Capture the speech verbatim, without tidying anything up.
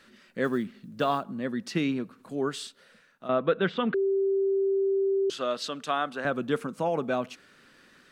every dot and every T, of course. Uh, but there's some uh, sometimes that have a different thought about you.